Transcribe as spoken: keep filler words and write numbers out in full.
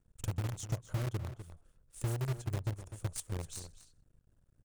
To be struck hard enough, failing to read the first verse.